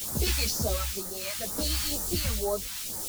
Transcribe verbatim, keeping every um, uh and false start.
Biggest show of the year, the B E T Awards.